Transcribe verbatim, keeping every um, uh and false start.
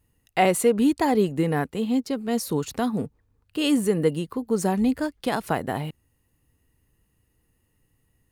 ایسے بھی تاریک دن آتے ہیں جب میں سوچتا ہوں کہ اس زندگی کو گزارنے کا کیا فائدہ ہے۔